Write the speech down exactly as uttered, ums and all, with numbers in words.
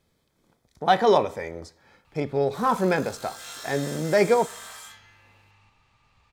Like a lot of things, people half remember stuff, and they go